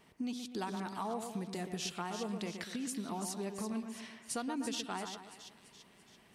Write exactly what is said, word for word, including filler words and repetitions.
nicht lange auf mit der Beschreibung der Krisenauswirkungen, sondern beschreibt,